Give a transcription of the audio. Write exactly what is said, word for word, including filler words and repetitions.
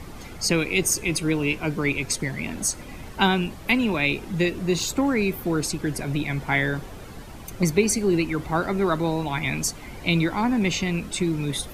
So it's it's really a great experience. Um, anyway, the, the story for Secrets of the Empire is basically that you're part of the Rebel Alliance, and you're on a mission to Mustafar.